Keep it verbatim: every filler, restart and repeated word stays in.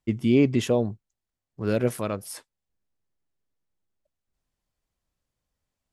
ديدييه ديشام، مدرب فرنسا.